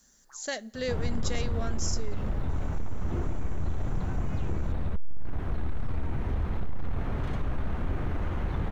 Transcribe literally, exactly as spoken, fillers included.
Set blue in J one soon.